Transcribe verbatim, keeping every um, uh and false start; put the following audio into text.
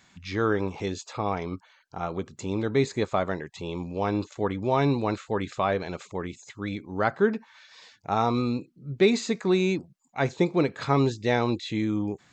during his time uh, with the team. They're basically a five hundred team, one forty-one, one forty-five, and a forty-three record. Um, basically, I think when it comes down to